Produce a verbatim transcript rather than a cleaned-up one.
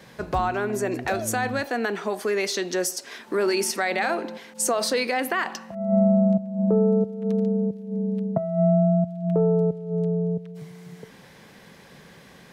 the bottoms and outside with, and then hopefully they should just release right out. So I'll show you guys that.